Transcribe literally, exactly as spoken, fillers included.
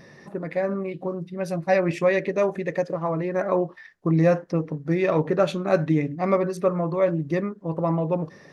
في مكان يكون فيه مثلا حيوي شويه كده وفي دكاتره حوالينا او كليات طبيه او كده عشان نأدي يعني. اما بالنسبه لموضوع الجيم هو طبعا موضوع